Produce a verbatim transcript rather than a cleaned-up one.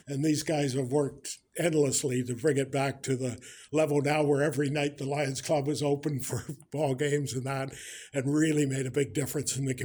And these guys have worked endlessly to bring it back to the level now where every night the Lions Club was open for ball games and that, and really made a big difference in the community.